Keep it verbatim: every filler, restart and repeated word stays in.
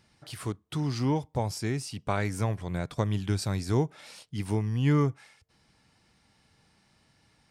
qu'il faut toujours penser, si par exemple on est à trois mille deux cents I S O, il vaut mieux